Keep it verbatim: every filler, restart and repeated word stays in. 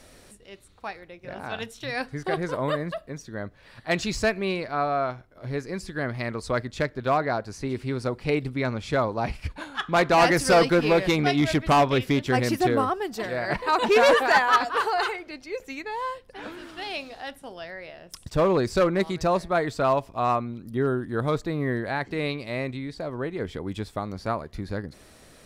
It's quite ridiculous, yeah. but it's true. He's got his own in Instagram. And she sent me uh, his Instagram handle so I could check the dog out to see if he was okay to be on the show. Like, my dog That's is so really good cute. looking like that you should probably feature like him too. Like, she's a momager. Yeah. How cute is that? Like, did you see that? That's the thing. That's hilarious. Totally. So, Nikki, tell us about yourself. Um, you're, you're hosting, you're acting, and you used to have a radio show. We just found this out like two seconds.